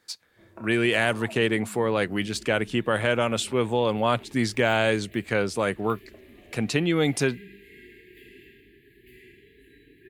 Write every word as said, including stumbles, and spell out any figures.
really advocating for, like, we just got to keep our head on a swivel and watch these guys because, like, we're continuing to